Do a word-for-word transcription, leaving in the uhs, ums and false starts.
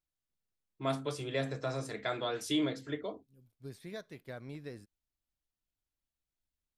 más posibilidades te estás acercando al sí, ¿me explico? Pues fíjate que a mí desde